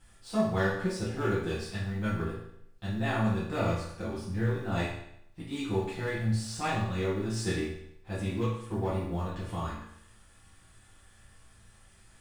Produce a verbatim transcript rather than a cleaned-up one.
Somewhere Chris had heard of this and remembered it, and now in the dusk that was nearly night, the eagle carried him silently over the city as he looked for what he wanted to find.